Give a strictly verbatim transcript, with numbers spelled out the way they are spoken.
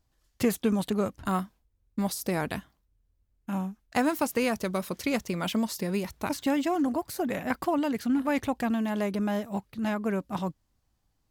Tills du måste gå upp? Ja, måste göra det. Ja. Även fast det är att jag bara får tre timmar så måste jag veta. Fast jag gör nog också det. Jag kollar liksom, vad är klockan nu när jag lägger mig och när jag går upp. Aha,